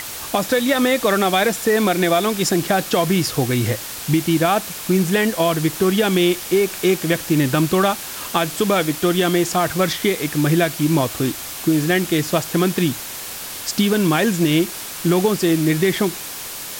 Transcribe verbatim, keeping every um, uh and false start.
Australia में corona virus से मरने वालों की संख्या चौबीस हो गई है। बीती रात क्वींसलैंड और विक्टोरिया में एक एक व्यक्ति ने दम तोड़ा। आज सुबह विक्टोरिया में साठ वर्षीय एक महिला की मौत हुई। क्वींसलैंड के स्वास्थ्य मंत्री स्टीवन माइल्स ने लोगों से निर्देशों